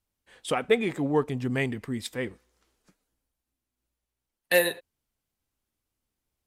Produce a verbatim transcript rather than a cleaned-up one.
So I think it could work in Jermaine Dupri's favor. And